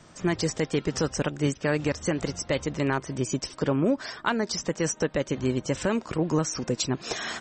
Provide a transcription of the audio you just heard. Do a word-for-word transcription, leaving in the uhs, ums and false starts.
На частоте пятьсот сорок девять килогерц семь тридцать пять и двенадцать десять в Крыму, а на частоте сто пять и девять эф эм круглосуточно.